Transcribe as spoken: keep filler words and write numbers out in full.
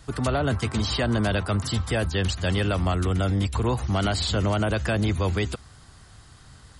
Malala ny teknisianina miaraka amintsika James Daniel Malona micro manasisanao anaraka ny vaovao eto.